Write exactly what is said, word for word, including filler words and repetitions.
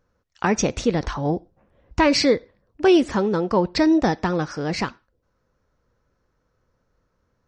而且剃了头，但是未曾能够真的当了和尚。